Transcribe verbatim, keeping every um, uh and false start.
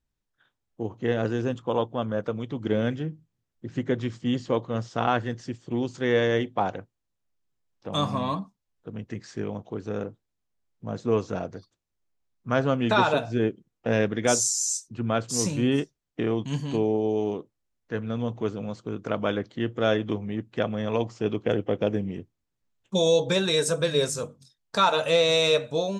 Porque às vezes a gente coloca uma meta muito grande e fica difícil alcançar, a gente se frustra e aí para. Então, Aham. também tem que ser uma coisa mais dosada. Mais um amigo, deixa eu Cara, dizer, é, obrigado s- demais por me sim. ouvir. Eu Uhum. estou terminando uma coisa, umas coisas de trabalho aqui para ir dormir, porque amanhã logo cedo eu quero ir para academia. Pô, beleza, beleza. Cara, é bom.